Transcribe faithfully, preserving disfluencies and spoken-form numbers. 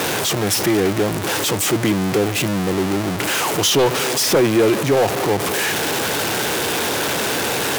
som är stegen som förbinder himmel och jord. Och så säger Jakob,